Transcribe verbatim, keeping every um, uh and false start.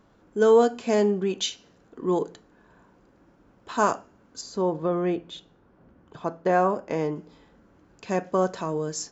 Lower Kent Ridge Road, Parc Sovereign Hotel and Keppel Towers.